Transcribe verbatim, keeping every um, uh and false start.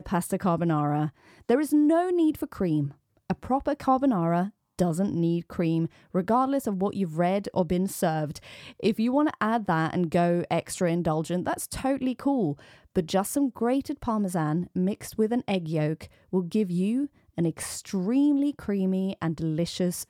pasta carbonara. There is no need for cream. A proper carbonara doesn't need cream, regardless of what you've read or been served. If you want to add that and go extra indulgent, that's totally cool. But just some grated Parmesan mixed with an egg yolk will give you an extremely creamy and delicious